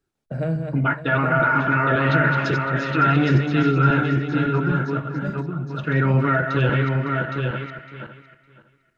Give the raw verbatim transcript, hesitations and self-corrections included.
Come back down around an hour later, to straight into uh, straight over to over to.